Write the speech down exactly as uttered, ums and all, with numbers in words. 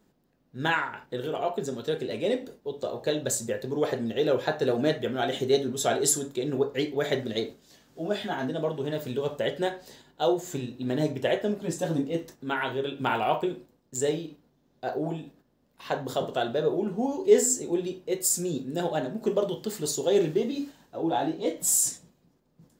مع الغير عاقل زي ما قلت لك الاجانب، قطه او كلب بس بيعتبروه واحد من العيله، وحتى لو مات بيعملوا عليه حداد ويلبسوا عليه اسود كانه واحد من العيله. واحنا عندنا برضو هنا في اللغه بتاعتنا او في المناهج بتاعتنا ممكن نستخدم ات مع غير مع العاقل، زي اقول حد بخبط على الباب اقول هو از، يقول لي اتس مي، انه انا. ممكن برضو الطفل الصغير البيبي اقول عليه اتس